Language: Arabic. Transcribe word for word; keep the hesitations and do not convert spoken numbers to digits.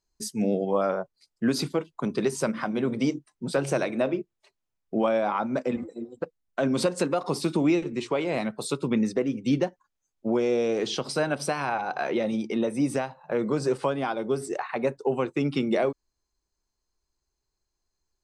اسمه آه، لوسيفر، كنت لسه محمله جديد، مسلسل اجنبي. وعم الم- المسلسل بقى قصته ويرد شويه، يعني قصته بالنسبه لي جديده، والشخصيه نفسها يعني لذيذه، جزء فاني على جزء حاجات اوفر ثينكينج قوي.